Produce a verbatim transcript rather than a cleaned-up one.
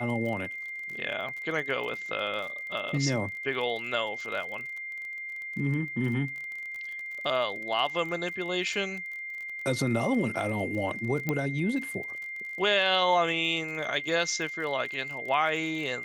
I don't want it. Yeah, I'm gonna go with uh, uh no. big ol' no for that one. Mm-hmm, mm-hmm. Uh, lava manipulation? That's another one I don't want. What would I use it for? Well, I mean, I guess if you're like in Hawaii and